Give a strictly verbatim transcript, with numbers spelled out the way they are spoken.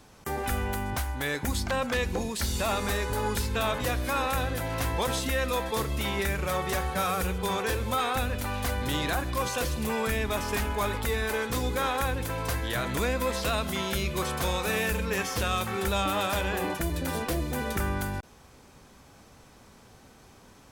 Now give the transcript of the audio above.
Me gusta, me gusta, me gusta viajar, por cielo, por tierra o viajar por el mar, mirar cosas nuevas en cualquier lugar y a nuevos amigos poderles hablar.